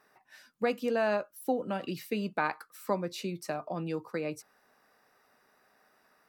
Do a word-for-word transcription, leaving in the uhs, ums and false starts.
Regular fortnightly feedback from a tutor on your creative.